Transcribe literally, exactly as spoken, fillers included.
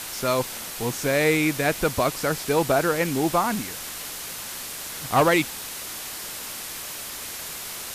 So we'll say that the Bucks are still better and move on here. Alrighty.